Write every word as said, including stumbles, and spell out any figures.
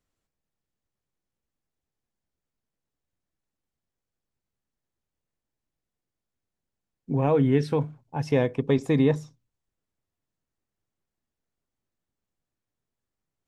Wow, ¿y eso? ¿Hacia qué país te irías?